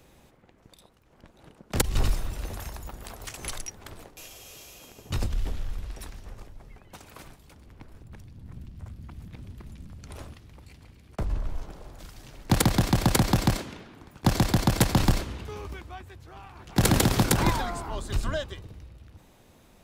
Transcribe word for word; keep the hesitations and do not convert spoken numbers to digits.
Lethal explosives ready!